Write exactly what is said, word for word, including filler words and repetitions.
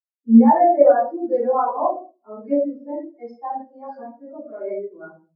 Hilabete batzuk geroago aurkeztu zen estalkia jartzeko proiektua.